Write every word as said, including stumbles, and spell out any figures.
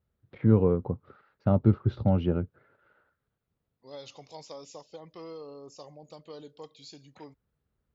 pur, heu, quoi. C'est un peu frustrant, je dirais. Ouais, je comprends, ça, ça fait un peu, euh, ça remonte un peu à l'époque, tu sais, du Covid.